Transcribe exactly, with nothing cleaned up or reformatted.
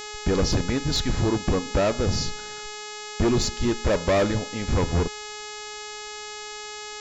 pelas sementes que foram plantadas pelos que trabalham em favor